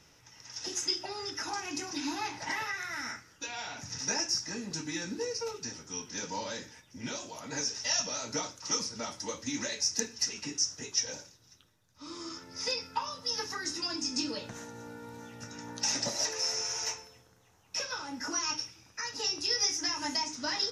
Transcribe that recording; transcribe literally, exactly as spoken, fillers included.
It's the only card I don't have. Ah! Ah, that's going to be a little difficult, dear boy. No one has ever got close enough to a P-Rex to take its picture. Then I'll be the first one to do it. Come on, Quack. I can't do this without my best buddy.